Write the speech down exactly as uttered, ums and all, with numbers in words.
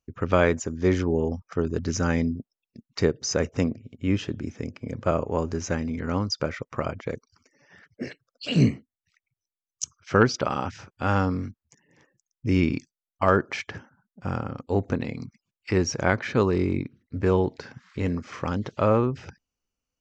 it provides a visual for the design tips I think you should be thinking about while designing your own special project. First off, um, the arched uh, opening is actually built in front of